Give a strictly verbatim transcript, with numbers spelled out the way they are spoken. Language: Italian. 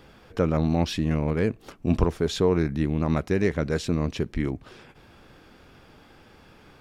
da un monsignore, un professore di una materia che adesso non c'è più.